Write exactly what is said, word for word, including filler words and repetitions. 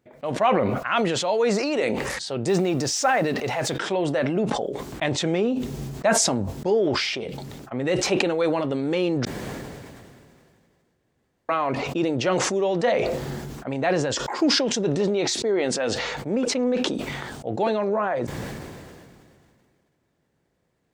No problem, I'm just always eating. So Disney decided it had to close that loophole. And to me, that's some bullshit. I mean, they're taking away one of the main around eating junk food all day. I mean, that is as crucial to the Disney experience as meeting Mickey or going on rides.